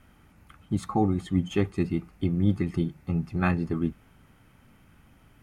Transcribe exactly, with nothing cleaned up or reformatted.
His colleagues rejected it immediately and demanded a retract.